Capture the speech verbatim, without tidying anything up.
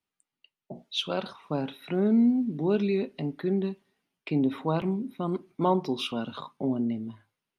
Soarch foar freonen, buorlju en kunde kin de foarm fan mantelsoarch oannimme.